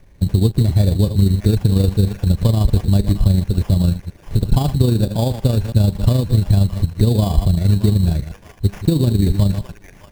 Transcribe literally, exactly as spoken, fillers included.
and to looking ahead at what moves Gerson Rosas and the front office might be planning for the summer, to the possibility that all-star snub Karl Pinchhouse could go off on any given night, it's still going to be a fun one.